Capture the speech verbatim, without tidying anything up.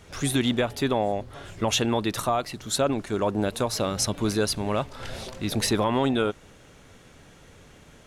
Plus de liberté dans l'enchaînement des tracks et tout ça, donc euh, l'ordinateur ça s'imposait à ce moment-là. Et donc c'est vraiment une...